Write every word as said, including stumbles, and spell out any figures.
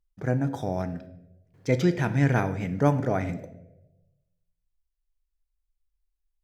พระนครจะช่วยทำให้เราเห็นร่องรอยแห่ง